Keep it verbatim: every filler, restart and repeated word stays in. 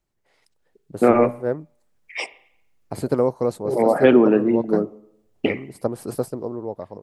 بس اللي هو اه. فاهم، حسيت اللي هو خلاص هو هو استسلم حلو للأمر لذيذ الواقع. برضه. فاهم، استم- استسلم لأمر الواقع خلاص.